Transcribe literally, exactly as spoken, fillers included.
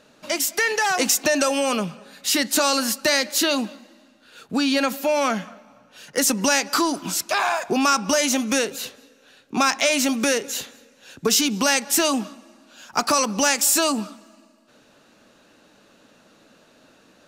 Extendo, extendo on him. Shit tall as a statue. We in a foreign. It's a black coupe with my blazing bitch, my Asian bitch, but she black too. I call her Black Sue.